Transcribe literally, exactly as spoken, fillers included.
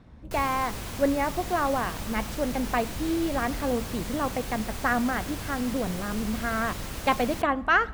แกวันนี้พวกเราอ่ะนัดชวนกันไปที่ร้านคาราโอเกะที่เราไปกันประจำอ่ะที่ทางด่วนรามอินทราแกไปด้วยกันปะ